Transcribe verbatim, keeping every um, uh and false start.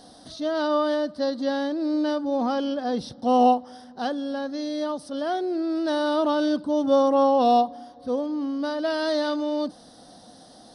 ويتجنبها الأشقى الذي يصلى النار الكبرى ثم لا يموت